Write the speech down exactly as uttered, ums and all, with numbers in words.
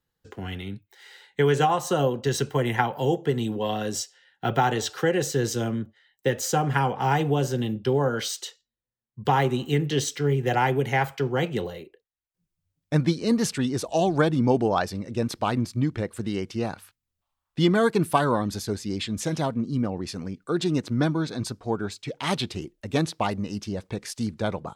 disappointing. It was also disappointing how open he was about his criticism that somehow I wasn't endorsed by the industry that I would have to regulate. And the industry is already mobilizing against Biden's new pick for the A T F. The American Firearms Association sent out an email recently urging its members and supporters to agitate against Biden A T F pick Steve Dettelbach.